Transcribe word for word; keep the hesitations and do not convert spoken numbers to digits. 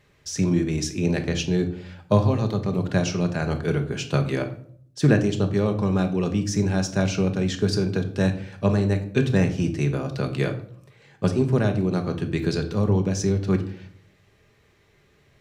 Színművész, énekesnő, a Halhatatlanok Társulatának örökös tagja. Születésnapja alkalmából a Víg Színház társulata is köszöntötte, amelynek ötvenhét éve a tagja. Az Inforádiónak a többi között arról beszélt, hogy